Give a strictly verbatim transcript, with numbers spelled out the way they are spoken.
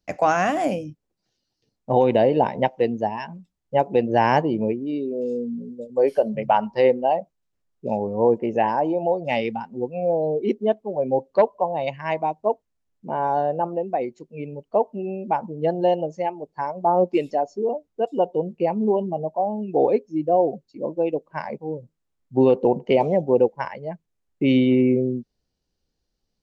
Mẹ quá ấy. Thôi đấy, lại nhắc đến giá, nhắc đến giá thì mới mới cần phải bàn thêm đấy. Rồi ôi, cái giá ấy, mỗi ngày bạn uống ờ, ít nhất cũng phải một cốc, có ngày hai ba cốc, mà năm đến bảy chục nghìn một cốc. Bạn thì nhân lên là xem một tháng bao nhiêu tiền trà sữa, rất là tốn kém luôn, mà nó có bổ ích gì đâu, chỉ có gây độc hại thôi. Vừa tốn kém nhá, vừa độc hại nhá. Thì